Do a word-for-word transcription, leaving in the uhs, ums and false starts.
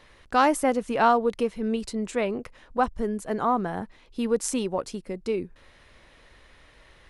Guy said if the Earl would give him meat and drink, weapons and armour, he would see what he could do.